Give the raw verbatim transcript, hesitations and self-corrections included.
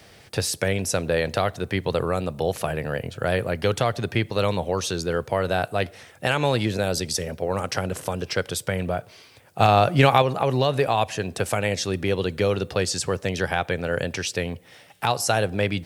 to Spain someday and talk to the people that run the bullfighting rings, right? Like go talk to the people that own the horses that are part of that. Like, and I'm only using that as an example. We're not trying to fund a trip to Spain, but uh, you know, I would I would love the option to financially be able to go to the places where things are happening that are interesting outside of maybe